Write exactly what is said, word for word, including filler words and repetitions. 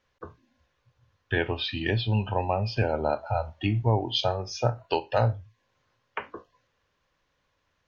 Pero si es un romance a la antigua usanza, total.